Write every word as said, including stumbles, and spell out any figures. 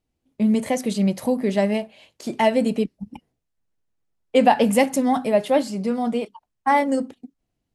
Une maîtresse que j'aimais trop, que j'avais, qui avait des pépés. Et bah exactement, et bah tu vois, j'ai demandé la panoplie.